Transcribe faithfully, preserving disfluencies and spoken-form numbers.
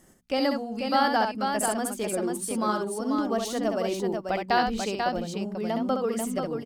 ಕೆಲವು ವಿವಾದಾತ್ಮಕ ಸಮಸ್ಯೆಗಳು ಸುಮಾರು ಒಂದು ವರ್ಷದವರೆಗೂ ಪಟ್ಟಾಭಿಷೇಕವನ್ನು ವಿಳಂಬಗೊಳಿಸಿದವು.